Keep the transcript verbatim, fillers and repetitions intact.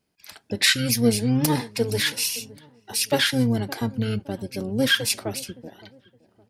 The cheese was mwah, delicious, especially when accompanied by the delicious crusty bread.